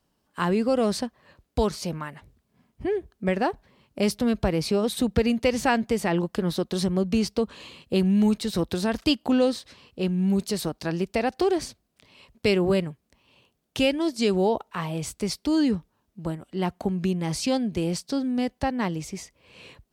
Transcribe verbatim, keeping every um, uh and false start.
a Vigorosa por semana, ¿verdad? Esto me pareció súper interesante, es algo que nosotros hemos visto en muchos otros artículos, en muchas otras literaturas. Pero bueno, ¿qué nos llevó a este estudio? Bueno, la combinación de estos metaanálisis